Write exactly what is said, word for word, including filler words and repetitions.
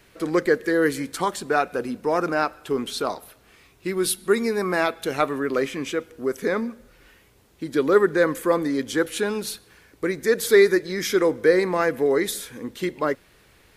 To look at there is he talks about that he brought them out to himself. He was bringing them out to have a relationship with him. He delivered them from the Egyptians, but he did say that you should obey my voice and keep my